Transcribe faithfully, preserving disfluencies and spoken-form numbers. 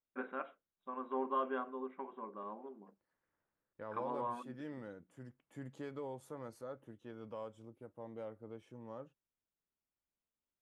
Eser. Sonra zor daha bir anda olur, çok zor daha, anladın mı? Ya valla bir şey Kamal diyeyim mi? Türk Türkiye'de olsa mesela Türkiye'de dağcılık yapan bir arkadaşım var.